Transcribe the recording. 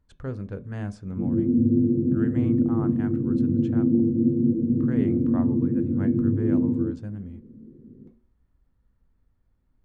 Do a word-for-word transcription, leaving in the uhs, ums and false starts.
was present at Mass in the morning, and remained on afterwards in the chapel, praying probably that he might prevail over his enemy.